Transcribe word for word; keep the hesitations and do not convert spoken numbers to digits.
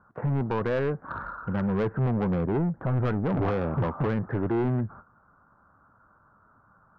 케니 버렐, 그 다음에 웨스 몽고메리. 전설이죠? 예, 뭐, 그랜트 그린.